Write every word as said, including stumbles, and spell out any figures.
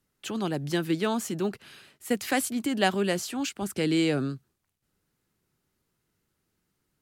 toujours dans la bienveillance. Et donc, cette facilité de la relation, je pense qu'elle est... Euh,